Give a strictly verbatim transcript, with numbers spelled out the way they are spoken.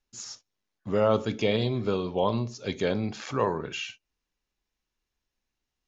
where the game will once again flourish.